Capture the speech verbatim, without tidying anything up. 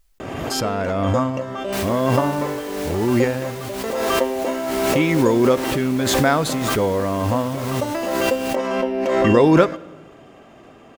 Side, uh-huh, uh-huh, oh yeah. He rode up to Miss Mousie's door, uh-huh. He rode up